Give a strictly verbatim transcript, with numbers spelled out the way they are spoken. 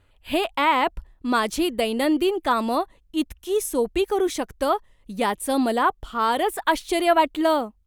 हे ॲप माझी दैनंदिन कामं इतकी सोपी करू शकतं याचं मला फारच आश्चर्य वाटलं.